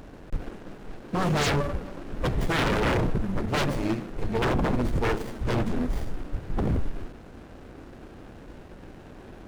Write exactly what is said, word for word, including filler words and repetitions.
He had a trial in Getty in the old English book Vengeance.